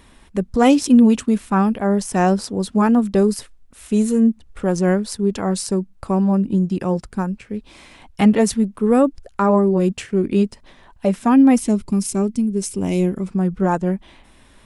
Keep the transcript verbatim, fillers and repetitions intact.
The place in which we found ourselves was one of those pheasant preserves which are so common in the old country, and as we groped our way through it, I found myself consulting the slayer of my brother,